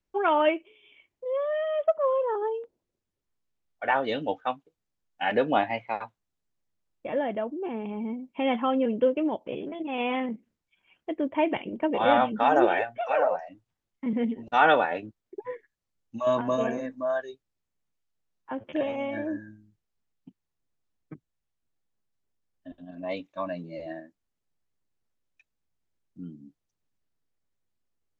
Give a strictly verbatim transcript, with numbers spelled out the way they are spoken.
Đúng rồi. À, sắp thôi rồi. Ở đâu vẫn một không? À đúng rồi, hay không? Trả lời đúng mà. Hay là thôi nhường tôi cái một điểm đó nha. Tôi thấy bạn có vẻ là Không bạn có đâu bạn, không có đâu bạn. Không có đâu bạn. Mơ mơ okay. đi, mơ đi. Ok. Bạn, uh... đây câu này về ừ.